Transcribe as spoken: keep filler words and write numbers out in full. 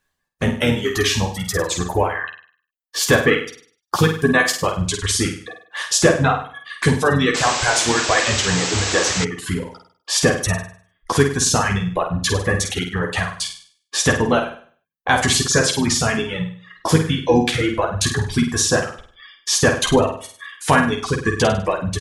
and any additional details required. Step eight. Click the Next button to proceed. Step nine. Confirm the account password by entering it in the designated field. Step ten. Click the Sign In button to authenticate your account. Step eleven. After successfully signing in, click the OK button to complete the setup. Step twelve. Finally, click the Done button to